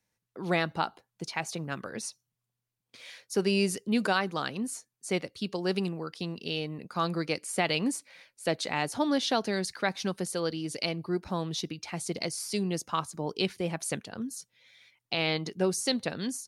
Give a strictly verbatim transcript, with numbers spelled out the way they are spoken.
ramp up the testing numbers. So these new guidelines say that people living and working in congregate settings, such as homeless shelters, correctional facilities, and group homes, should be tested as soon as possible if they have symptoms. And those symptoms